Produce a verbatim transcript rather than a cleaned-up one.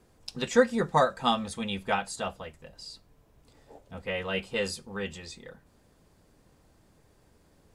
The trickier part comes when you've got stuff like this. Okay, like his ridges here.